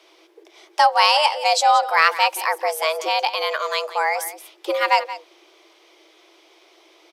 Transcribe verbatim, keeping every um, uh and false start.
The way visual graphics are presented in an online course can have a